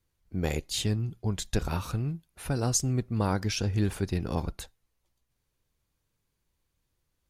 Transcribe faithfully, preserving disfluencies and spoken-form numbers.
Mädchen und Drachen verlassen mit magischer Hilfe den Ort.